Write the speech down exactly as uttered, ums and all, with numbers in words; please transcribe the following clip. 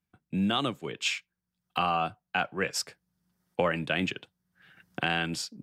none of which are at risk or endangered. And